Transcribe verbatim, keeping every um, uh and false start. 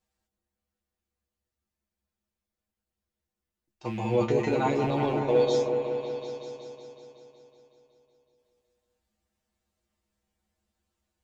طب ما هو كده كده انا عايز انور وخلاص.